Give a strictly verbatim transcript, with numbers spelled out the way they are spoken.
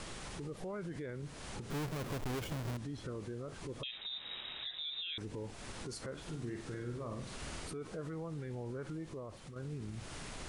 So before I begin, to prove my propositions in detail, the electrical to sketch them briefly in advance, so that everyone may more readily grasp my meaning.